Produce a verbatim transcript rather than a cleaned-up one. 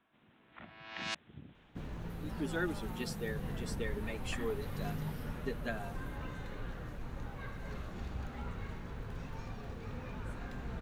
These preservatives are just there, are just there to make sure that uh, that the